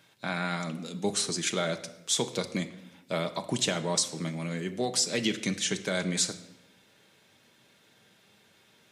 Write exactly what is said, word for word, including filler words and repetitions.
boxhoz is lehet szoktatni. A kutyába az fog megmondani, hogy box egyébként is egy természet